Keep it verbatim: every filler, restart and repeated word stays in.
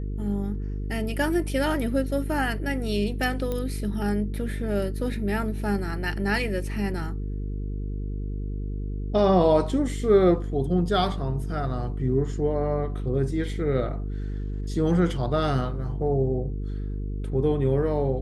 嗯，哎，你刚才提到你会做饭，那你一般都喜欢就是做什么样的饭呢？哪哪里的菜呢？哦，就是普通家常菜了，比如说可乐鸡翅、西红柿炒蛋，然后土豆牛肉。